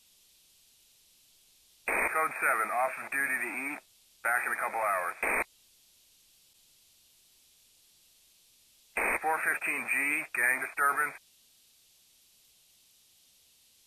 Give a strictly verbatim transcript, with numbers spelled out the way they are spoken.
Code seven, off of duty to eat. Back in a couple hours. four fifteen G, gang disturbance.